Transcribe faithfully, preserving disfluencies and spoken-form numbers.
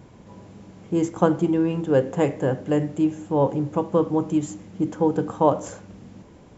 he is continuing to attack the plaintiff for improper motives he told the court